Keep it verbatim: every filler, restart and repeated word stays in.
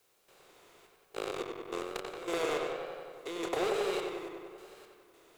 이, 이 고리